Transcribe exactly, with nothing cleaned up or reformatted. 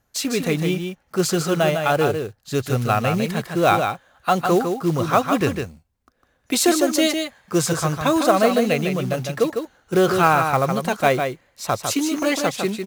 सिबिथायनि गोसो होनाय आरो जोथोन लानायनि थाखोआ आंखौ गोमोहाबहोदों। बिसोर मोनसे गोसोखांथाव जानाय-लोंनायनि मोन्दांथिखौ रोखा खालामनो थाखाय साबसिननिफ्राय साबसिन